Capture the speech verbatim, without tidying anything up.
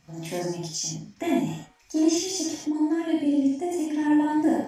Bunu çözmek için deney gelişmiş ekipmanlarla birlikte tekrarlandı.